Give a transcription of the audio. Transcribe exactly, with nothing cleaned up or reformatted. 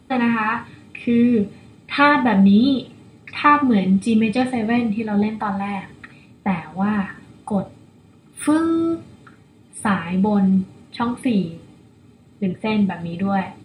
นะคะคือธาตุแบบนี้ธาตุเหมือน G major เซเว่นที่เราเล่นตอนแรกแต่ว่ากดฟึ้งสายบนช่องสี่หนึ่งเส้นแบบนี้ด้วย